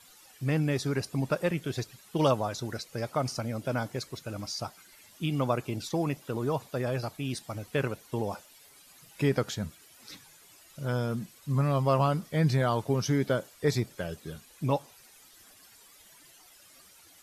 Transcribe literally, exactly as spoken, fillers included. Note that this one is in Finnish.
menneisyydestä, mutta erityisesti tulevaisuudesta. Ja kanssani on tänään keskustelemassa Innovarkin suunnittelujohtaja Esa Piispanen. Tervetuloa. Kiitoksia. Minulla on varmaan ensin alkuun syytä esittäytyä. No.